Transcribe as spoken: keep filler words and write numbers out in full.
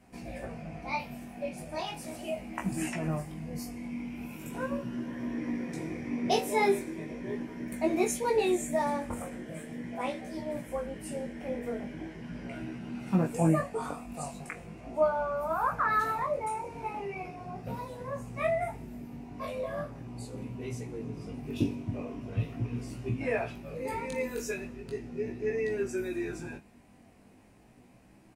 Dad, there's plants in here. I know. It says, and this one is the Viking forty-two convertible. one hundred twenty thousand. So basically this is a fishing boat, right? It's a big yeah, boat. It is, and it, it, it, it is, and it isn't.